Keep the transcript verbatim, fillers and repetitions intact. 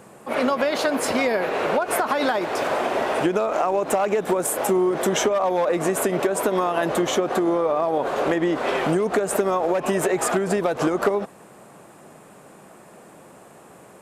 Innovations here. What's the highlight? You know, our target was to, to show our existing customer and to show to our maybe new customer what is exclusive at Loco.